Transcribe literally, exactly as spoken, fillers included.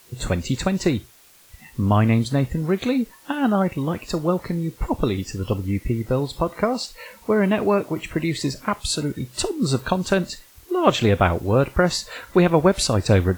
twenty twenty. My name's Nathan Wrigley, and I'd like to welcome you properly to the W P Bills podcast. We're a network which produces absolutely tons of content, largely about WordPress. We have a website over at